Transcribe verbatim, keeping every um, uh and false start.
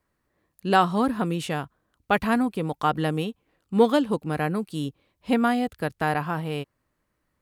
لاہور ہمیشہ پٹھانوں کے مقابلہ میں مغل حکمرانوں کی حمایت کرتا رہا ہے ۔